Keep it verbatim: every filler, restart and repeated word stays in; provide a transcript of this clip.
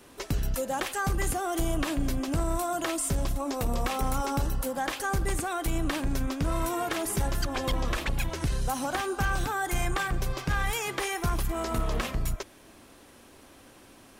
تو در قلب زاری من نور و صفا، تو در قلب زاری من نور و صفا. بهارم بهار من ای بی وفا.